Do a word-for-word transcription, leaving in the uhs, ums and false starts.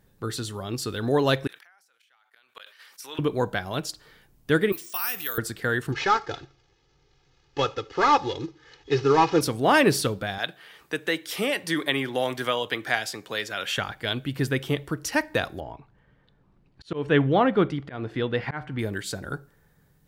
versus run, so they're more likely to pass out of shotgun, but it's a little bit more balanced. They're getting five yards a carry from shotgun. But the problem is their offensive line is so bad that they can't do any long developing passing plays out of shotgun because they can't protect that long. So if they want to go deep down the field, they have to be under center.